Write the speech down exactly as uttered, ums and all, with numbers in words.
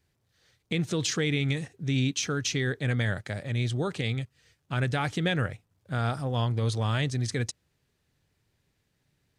infiltrating the church here in America. And he's working on a documentary uh, along those lines. And he's going to